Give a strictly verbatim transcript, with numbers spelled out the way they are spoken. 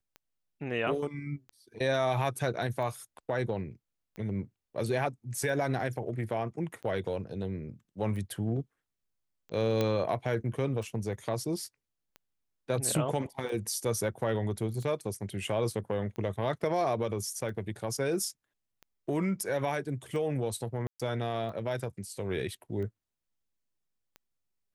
Ja. Und er hat halt einfach Qui-Gon in einem, also er hat sehr lange einfach Obi-Wan und Qui-Gon in einem eins gegen zwei äh, abhalten können, was schon sehr krass ist. Dazu Ja. kommt halt, dass er Qui-Gon getötet hat, was natürlich schade ist, weil Qui-Gon ein cooler Charakter war, aber das zeigt halt, wie krass er ist. Und er war halt in Clone Wars nochmal mit seiner erweiterten Story echt cool.